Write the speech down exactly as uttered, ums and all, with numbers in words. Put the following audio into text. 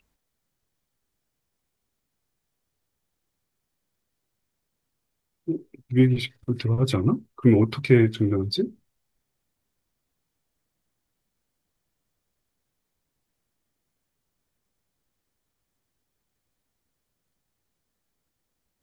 이백이십 볼트로 하지 않아? 그럼 어떻게 충전하지?